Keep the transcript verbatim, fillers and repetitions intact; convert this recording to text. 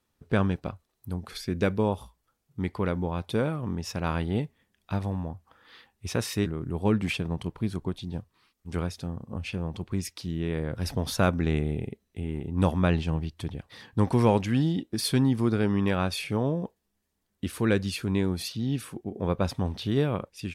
ne permet pas. Donc, c'est d'abord mes collaborateurs, mes salariés, avant moi. Et ça, c'est le, le rôle du chef d'entreprise au quotidien. Je reste un, un chef d'entreprise qui est responsable et, et normal, j'ai envie de te dire. Donc aujourd'hui, ce niveau de rémunération, il faut l'additionner aussi. Il faut, on ne va pas se mentir. Si